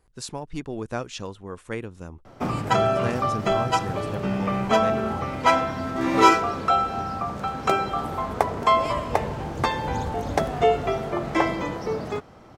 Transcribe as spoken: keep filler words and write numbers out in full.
The small people without shells were afraid of them. Clams and pond snails never told anyone.